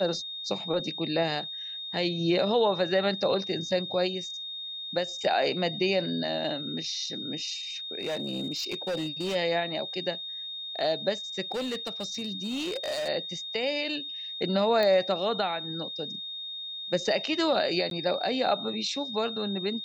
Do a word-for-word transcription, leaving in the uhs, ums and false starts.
الصحبة دي كلها. هي هو زي ما انت قلت انسان كويس، بس ماديا مش مش يعني مش ايكوال ليها يعني او كده، بس كل التفاصيل دي تستاهل ان هو يتغاضى عن النقطة دي. بس اكيد هو يعني لو اي اب بيشوف برضو ان بنته